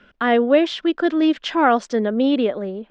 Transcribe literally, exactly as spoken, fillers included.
I wish we could leave Charleston immediately.